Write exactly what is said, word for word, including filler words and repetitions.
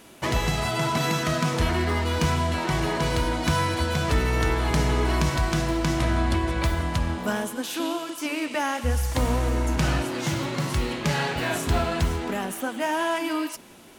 Возношу тебя, Господь, возношу тебя, Господь, прославляю тебя.